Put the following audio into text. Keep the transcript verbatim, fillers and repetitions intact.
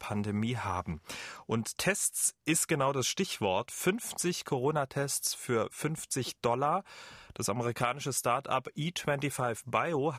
Pandemie haben. Und Tests ist genau das Stichwort. fünfzig Corona-Tests für fünfzig Dollar. Das amerikanische Start-up E fünfundzwanzig Bio